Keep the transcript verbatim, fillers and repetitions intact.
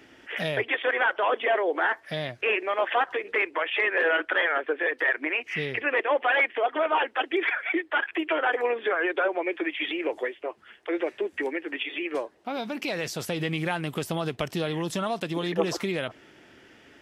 Eh. Perché sono arrivato oggi a Roma eh. e non ho fatto in tempo a scendere dal treno alla stazione Termini, sì. e tu mi hai detto, oh Parenzo, ma come va il partito, il partito della rivoluzione? Io ho detto, è un momento decisivo questo, ho detto a tutti, un momento decisivo. Vabbè, perché adesso stai denigrando in questo modo il partito della rivoluzione? Una volta ti volevi pure scrivere